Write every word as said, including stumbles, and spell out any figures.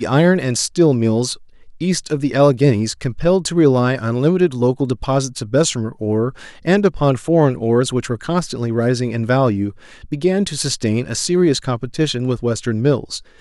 The iron and steel mills east of the Alleghenies, compelled to rely on limited local deposits of Bessemer ore and upon foreign ores which were constantly rising in value, began to sustain a serious competition with Western mills.